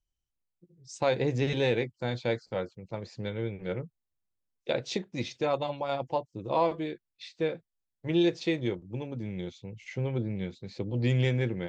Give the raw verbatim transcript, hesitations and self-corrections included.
say heceleyerek bir tane şarkı söyledi. Şimdi tam isimlerini bilmiyorum. Ya çıktı işte adam bayağı patladı. Abi işte millet şey diyor. Bunu mu dinliyorsun? Şunu mu dinliyorsun? İşte bu dinlenir mi?